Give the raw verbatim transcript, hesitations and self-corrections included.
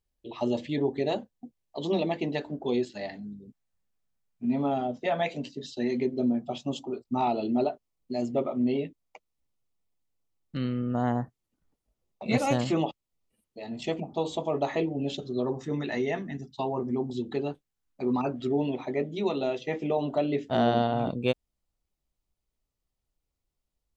الحذافير وكده. اظن الاماكن دي هتكون كويسه يعني. انما في اماكن كتير سيئه جدا ما ينفعش نذكر اسمها على الملأ لاسباب امنيه. أمم، ايه رايك مثلا. في محتوى، يعني شايف محتوى السفر ده حلو ونفسك تجربه في يوم من الايام، انت تصور فلوجز وكده يبقى معاك درون والحاجات دي، ولا شايف اللي هو مكلف و... آه